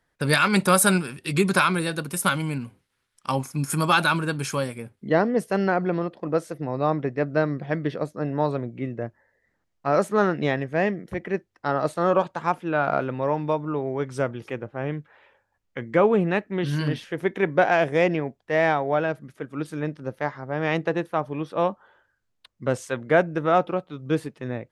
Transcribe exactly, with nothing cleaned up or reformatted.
طب يا عم انت مثلا الجيل بتاع عمرو دياب ده بتسمع مين منه؟ او فيما بعد عمرو دياب بشويه كده. يا عم استنى قبل ما ندخل بس في موضوع عمرو دياب ده، ما بحبش اصلا معظم الجيل ده. انا اصلا يعني فاهم فكره، انا اصلا انا رحت حفله لمروان بابلو ويجز قبل كده، فاهم؟ الجو هناك مش امم. مش في فكره بقى اغاني وبتاع، ولا في الفلوس اللي انت دافعها، فاهم؟ يعني انت تدفع فلوس اه، بس بجد بقى تروح تتبسط هناك.